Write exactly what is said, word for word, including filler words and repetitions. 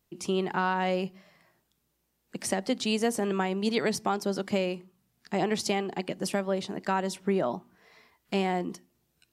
eighteen, I accepted Jesus, and my immediate response was, okay, I understand, I get this revelation that God is real. And